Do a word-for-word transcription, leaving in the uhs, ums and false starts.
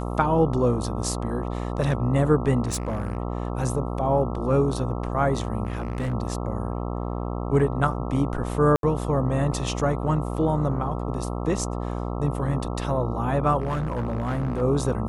foul blows of the Spirit that have never been disbarred, as the foul blows of the prize ring have been disbarred. Would it not be preferable for a man to strike one full on the mouth with his fist than for him to tell a lie about one or malign those that are